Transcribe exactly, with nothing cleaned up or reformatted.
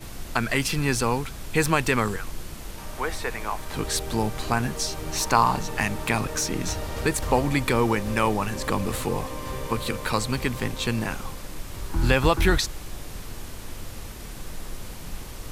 I'm eighteen years old. Here's my demo reel. We're setting off to explore planets, stars, and galaxies. Let's boldly go where no one has gone before. Book your cosmic adventure now. Level up your... Ex-